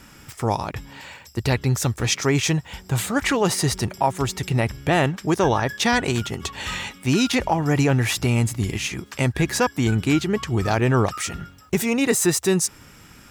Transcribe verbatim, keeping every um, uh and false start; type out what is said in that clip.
Fraud. Detecting some frustration, the virtual assistant offers to connect Ben with a live chat agent. The agent already understands the issue and picks up the engagement without interruption. If you need assistance,